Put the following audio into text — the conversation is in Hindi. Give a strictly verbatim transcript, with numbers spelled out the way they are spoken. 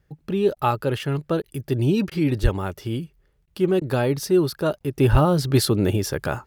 लोकप्रिय आकर्षण पर इतनी भीड़ जमा थी कि मैं गाइड से उसका इतिहास भी सुन नहीं सका।